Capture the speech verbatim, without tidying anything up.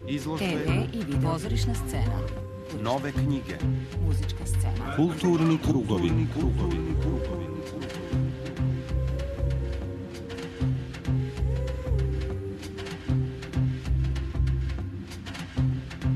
Izložbe, te ve i video, pozorišna scena, nove knjige, muzička scena, kulturni krugovi, krugovi, krugovi.